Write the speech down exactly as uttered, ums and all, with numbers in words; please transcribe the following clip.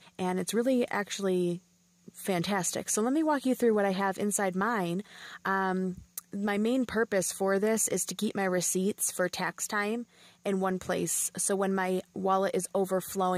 and it's really actually fantastic. So let me walk you through what I have inside mine. Um, my main purpose for this is to keep my receipts for tax time in one place. So when my wallet is overflowing